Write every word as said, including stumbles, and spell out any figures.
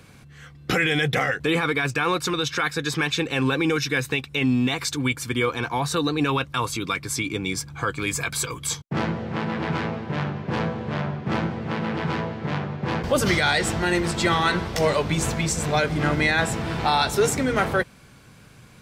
Put it in the dirt. There you have it, guys. Download some of those tracks I just mentioned and let me know what you guys think in next week's video, and also let me know what else you'd like to see in these Hercules episodes. What's up, you guys? My name is John, or Obese to Beast as a lot of you know me as. Uh, so this is gonna be my first